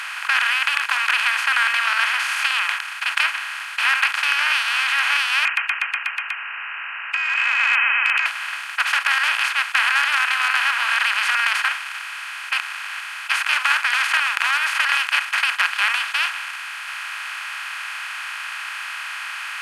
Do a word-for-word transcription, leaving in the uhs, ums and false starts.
आपका reading comprehension आने वाला है सी, ठीक है, ध्यान रखिएगा। ये जो है ये सबसे पहले इसमें पहला जो आने वाला है वो है रिविजन लेसन, ठीक। इसके बाद लेसन वन से लेके थ्री तक यानी कि